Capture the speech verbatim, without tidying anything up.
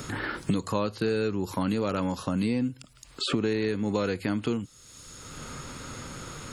نکات روحانی و روانخوانی سوره مبارکه همطور